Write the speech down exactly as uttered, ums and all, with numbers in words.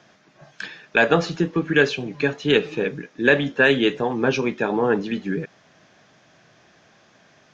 La densité de population du quartier est faible, l'habitat y étant majoritairement individuel.